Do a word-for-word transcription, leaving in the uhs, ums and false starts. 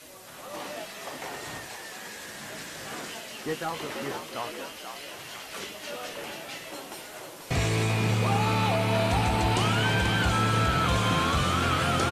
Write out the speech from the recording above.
Get out of here, doctor.